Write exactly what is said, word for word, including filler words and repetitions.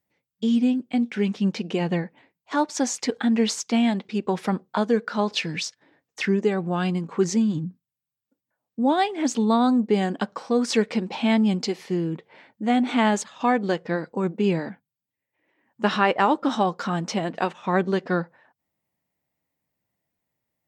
Eating and drinking together helps us to understand people from other cultures through their wine and cuisine. Wine has long been a closer companion to food than has hard liquor or beer. The high alcohol content of hard liquor